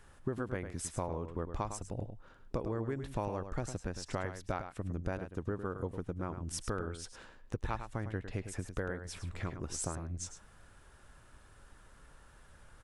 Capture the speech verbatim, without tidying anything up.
Riverbank is followed where possible, but where windfall or precipice drives back from the bed of the river over the mountain spurs, the pathfinder takes his bearings from countless signs.